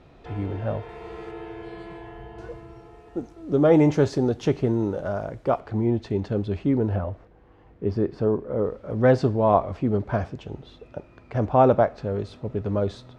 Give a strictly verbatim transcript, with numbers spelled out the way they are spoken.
to human health. The main interest in the chicken uh, gut community in terms of human health is it's a, a, a reservoir of human pathogens. Campylobacter is probably the most